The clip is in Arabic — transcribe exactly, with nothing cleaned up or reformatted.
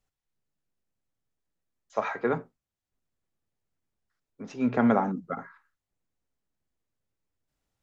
صح كده؟ ما تيجي نكمل عندك بقى.